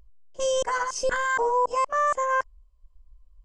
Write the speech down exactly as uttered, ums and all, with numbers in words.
東青山さ